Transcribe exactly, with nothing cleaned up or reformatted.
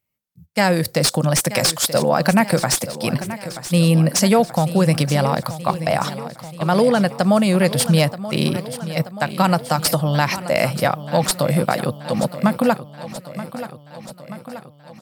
käy yhteiskunnallista keskustelua aika näkyvästikin, niin se joukko on kuitenkin vielä aika kapea. Ja mä luulen, että moni yritys miettii, että kannattaako tuohon lähteä ja onko toi hyvä juttu, mutta mä kyllä